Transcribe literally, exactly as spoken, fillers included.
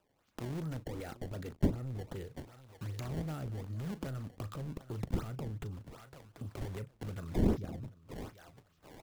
पूर्णतया उपगच्छामि यत् बालाय नूतनम् अकौण्ट् उद्घाटयितुं प्रयत्नं स्यात्।